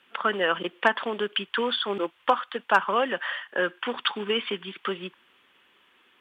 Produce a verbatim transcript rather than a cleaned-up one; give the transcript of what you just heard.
preneurs. Les patrons d'hôpitaux sont nos porte-parole pour trouver ces dispositifs.